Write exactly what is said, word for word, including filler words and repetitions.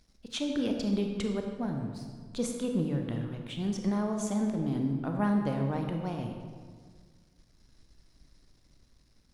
It shall be attended to at once. Just give me your directions and I will send the men around there right away.